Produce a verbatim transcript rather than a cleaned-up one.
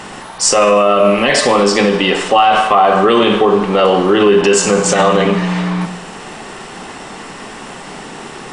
So uh, next one is going to be a flat five, really important to metal, really dissonant sounding.